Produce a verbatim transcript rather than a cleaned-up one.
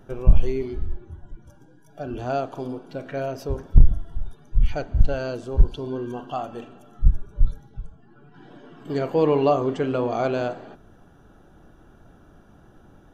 الرحيم ألهاكم التكاثر حتى زرتم المقابر. يقول الله جل وعلا: